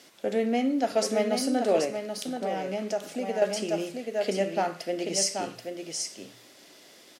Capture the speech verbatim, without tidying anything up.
Rydw i'n mynd achos mae'n nos yn Nadolig. Mae angen dathlu gyda'r tîli cyn i'r plant fynd i gysgu.